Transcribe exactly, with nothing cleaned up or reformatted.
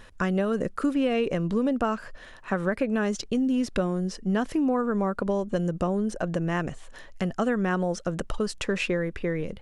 I know that Cuvier and Blumenbach have recognized in these bones nothing more remarkable than the bones of the mammoth and other mammals of the post-tertiary period.